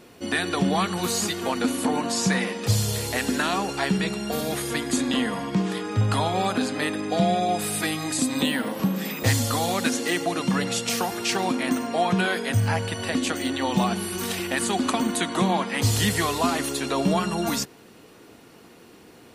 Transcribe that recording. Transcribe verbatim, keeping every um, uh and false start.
Then the one who sits on the throne said, "And now I make all things new." God has made all things new. And God is able to bring structure and honor and architecture in your life. And so come to God and give your life to the one who is